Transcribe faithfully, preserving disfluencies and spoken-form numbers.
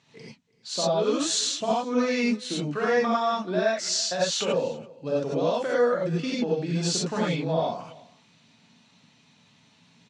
Salus populi suprema lex esto. Let the welfare of the people be the supreme law.